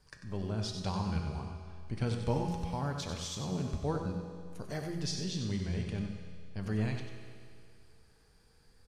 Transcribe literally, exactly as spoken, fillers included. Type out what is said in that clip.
the less dominant one, because both parts are so important for every decision we make and every action.